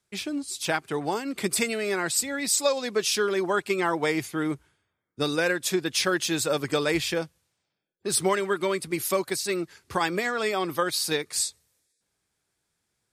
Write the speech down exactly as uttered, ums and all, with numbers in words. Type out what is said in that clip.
Chapter one, continuing in our series, slowly but surely working our way through the letter to the churches of Galatia. This morning we're going to be focusing primarily on verse six.